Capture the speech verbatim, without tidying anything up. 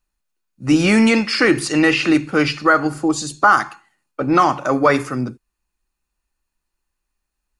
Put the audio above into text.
The Union troops initially pushed rebel forces back, but not away from the